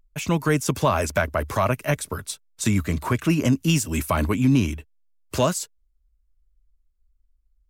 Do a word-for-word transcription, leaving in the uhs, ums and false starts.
Professional-grade supplies backed by product experts, so you can quickly and easily find what you need. Plus,